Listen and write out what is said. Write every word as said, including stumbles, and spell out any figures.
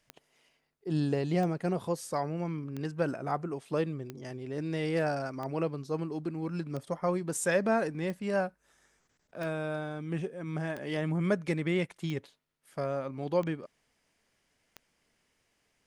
اللي ليها مكانة خاصة عموما بالنسبة للألعاب الأوفلاين، من يعني لأن هي معمولة بنظام الأوبن وورلد مفتوح أوي، بس عيبها إن هي فيها آه مش مه- يعني مهمات جانبية كتير، فالموضوع بيبقى